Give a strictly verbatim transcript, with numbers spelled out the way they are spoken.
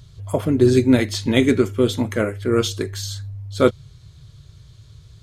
often designates negative personal characteristics, such